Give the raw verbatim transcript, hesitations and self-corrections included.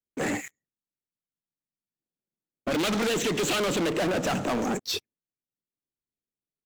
और मध्य प्रदेश के किसानों से मैं कहना चाहता हूं आज